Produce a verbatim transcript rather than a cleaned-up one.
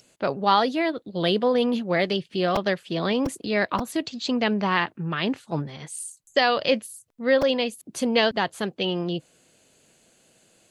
But while you're labeling where they feel their feelings, you're also teaching them that mindfulness. So it's really nice to know that's something you